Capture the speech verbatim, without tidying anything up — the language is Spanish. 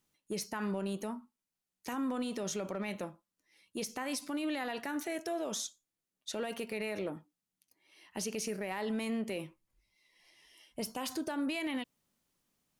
Y es tan bonito, tan bonito, os lo prometo. Y está disponible al alcance de todos. Solo hay que quererlo. Así que si realmente estás tú también en el